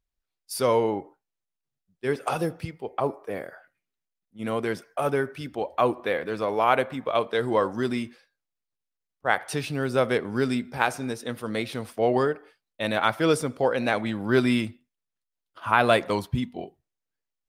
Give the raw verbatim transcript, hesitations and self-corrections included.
So there's other people out there. You know, there's other people out there. There's a lot of people out there who are really practitioners of it, really passing this information forward. And I feel it's important that we really highlight those people.